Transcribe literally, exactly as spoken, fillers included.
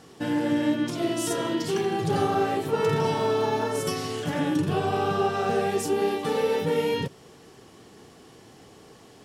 And his Son to die for us, and rise with